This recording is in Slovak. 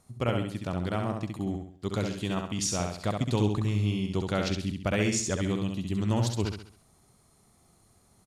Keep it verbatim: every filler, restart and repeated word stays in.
upraví ti tam gramatiku, dokáže ti napísať kapitolu knihy, dokáže ti prejsť a vyhodnotiť množstvo